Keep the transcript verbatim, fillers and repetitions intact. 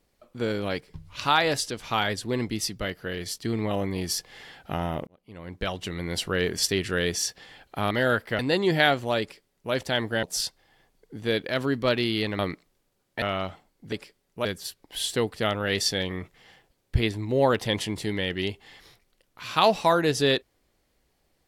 the like highest of highs, winning B C Bike Race, doing well in these, uh, you know, in Belgium in this race, stage race, uh, America. And then you have like lifetime grants that everybody in, um, uh, like, that's stoked on racing pays more attention to maybe. How hard is it